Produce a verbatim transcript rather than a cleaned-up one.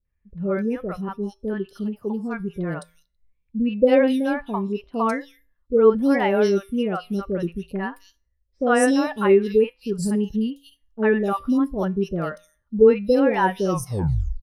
ধৰ্মীয় প্ৰভাৱযুক্ত লিখনিসমূহৰ ভিতৰত বিদ্যাৰণ্যৰ সংগীতৰ, প্ৰৌধ ৰায়ৰ ৰতি ৰত্ন প্ৰদীপিকা, চয়নৰ আয়ুৰ্বেদ শুভনিধি আৰু লক্ষ্মণ পণ্ডিতৰ বৈদ্য ৰাজৰভা